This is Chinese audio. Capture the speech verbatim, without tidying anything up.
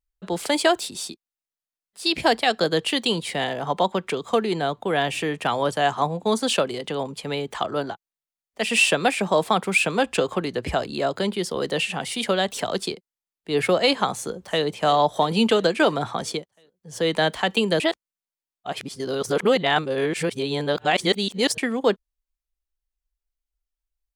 部分销体系。机票价格的制定权，然后包括折扣率呢，固然是掌握在航空公司手里的，这个我们前面也讨论了。但是什么时候放出什么折扣率的票，也要根据所谓的市场需求来调节。比如说 A 航司，它有一条黄金周的热门航线，所以呢，它定的是啊，如果